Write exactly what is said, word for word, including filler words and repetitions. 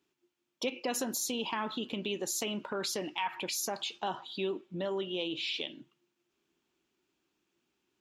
Dick doesn't see how he can be the same person after such a humiliation.